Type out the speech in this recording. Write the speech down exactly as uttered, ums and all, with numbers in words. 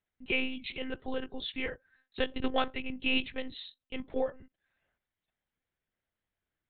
engage in the political sphere. Certainly the one thing, engagement's important.